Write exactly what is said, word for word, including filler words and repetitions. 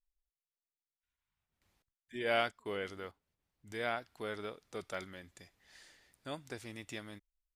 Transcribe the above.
De acuerdo, de acuerdo totalmente. No, definitivamente.